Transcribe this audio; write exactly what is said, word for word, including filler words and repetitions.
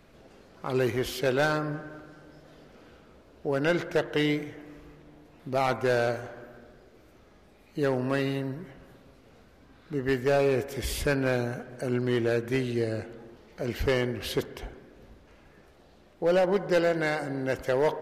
عليه السلام، ونلتقي بعد يومين ببداية السنة الميلادية ألفين وستة، ولا بد لنا أن نتوقف